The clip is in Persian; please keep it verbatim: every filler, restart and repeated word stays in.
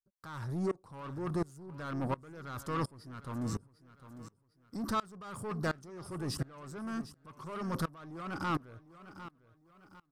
قهری و کاربرد زور در مقابل رفتار خشونت‌آمیز. این طرز برخورد در جای خودش لازمه و کار متولیان امره.